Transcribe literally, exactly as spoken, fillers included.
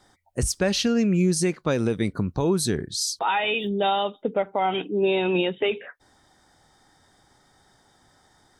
especially music by living composers. I love to perform new music.